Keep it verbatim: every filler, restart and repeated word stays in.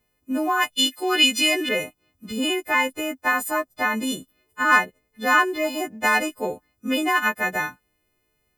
ᱱᱚᱣᱟ ᱤᱠᱳᱨᱤᱡᱤᱭᱚᱱ ᱨᱮ ᱰᱷᱮᱨ ᱠᱟᱭᱛᱮ ᱛᱟᱥᱟᱫ ᱴᱟᱺᱰᱤ ᱟᱨ ᱨᱟᱱ ᱨᱮᱦᱮᱫ ᱫᱟᱨᱮ ᱠᱚ ᱢᱮᱱᱟᱜ ᱟᱠᱟᱫᱟ।